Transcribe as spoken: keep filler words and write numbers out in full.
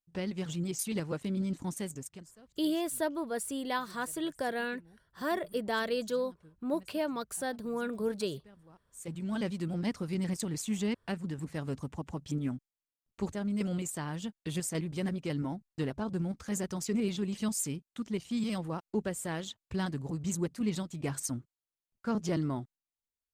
Belle Virginie suit la voix féminine française de Scansoft। इहे सभु वसीला हासिल करण हर इदारे जो मुख्य मकसद हुअण घुर्जे। C'est du moins l'avis de mon maître vénéré sur le sujet, à vous de vous faire votre propre opinion. Pour terminer mon message, je salue bien amicalement, de la part de mon très attentionné et joli fiancé, toutes les filles et envoie, au passage, plein de gros bisous à tous les gentils garçons. Cordialement.